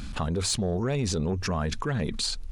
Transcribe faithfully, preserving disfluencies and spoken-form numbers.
kind of small raisin or dried grapes.